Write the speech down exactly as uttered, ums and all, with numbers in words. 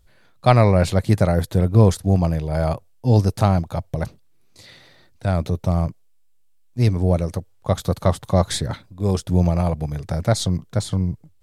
kanadalaisella kitarayhtiöllä Ghost Womanilla ja All the Time-kappale. Tämä on tota, viime vuodelta kaksituhattakaksikymmentäkaksi ja Ghost Woman-albumilta. Ja tässä on, tässä on